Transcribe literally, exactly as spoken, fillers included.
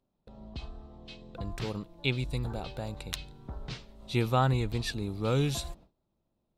and taught him everything about banking. Giovanni eventually rose